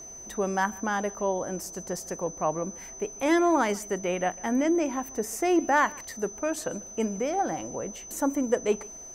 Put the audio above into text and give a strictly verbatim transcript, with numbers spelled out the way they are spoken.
to a mathematical and statistical problem. They analyze the data, and then they have to say back to the person in their language something that they